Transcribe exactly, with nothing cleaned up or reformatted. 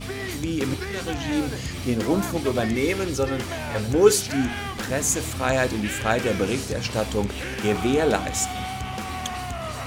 wie im Hitlerregime den Rundfunk übernehmen, sondern er muss die Pressefreiheit und die Freiheit der Berichterstattung gewährleisten.